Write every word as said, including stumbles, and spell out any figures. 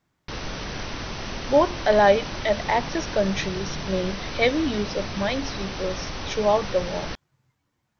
Both Allied and Axis countries made heavy use of minesweepers throughout the war.